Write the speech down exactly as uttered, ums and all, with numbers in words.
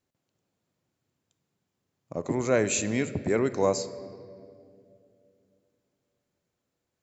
окружающий мир первый класс